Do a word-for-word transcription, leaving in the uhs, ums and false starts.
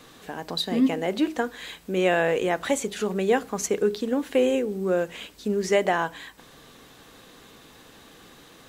faire attention avec mmh. un adulte, hein, mais euh, et après c'est toujours meilleur quand c'est eux qui l'ont fait ou euh, qui nous aident à